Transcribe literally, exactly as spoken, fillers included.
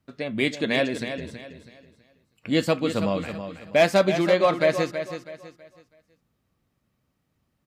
सकते हैं, बेच के नया ले सकते हैं, ये सब कुछ संभव है। पैसा भी जुड़ेगा और पैसे